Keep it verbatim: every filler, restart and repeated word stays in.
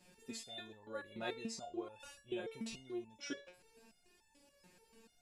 with this family already. Maybe it's not worth, you know, continuing the trip.